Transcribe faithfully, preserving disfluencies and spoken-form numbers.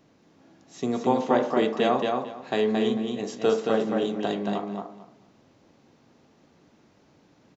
Singapore Fried Kway Tiao, Hae Mee and Stir Fried Mee Tai Mak